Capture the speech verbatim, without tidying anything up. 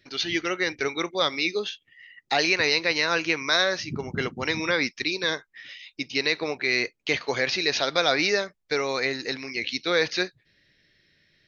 Entonces yo creo que entre un grupo de amigos, alguien había engañado a alguien más y como que lo pone en una vitrina y tiene como que, que escoger si le salva la vida, pero el, el muñequito este